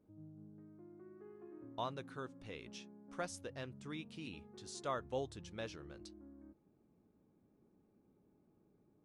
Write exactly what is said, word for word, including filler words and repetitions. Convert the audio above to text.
On the curve page, press the M three key to start voltage measurement.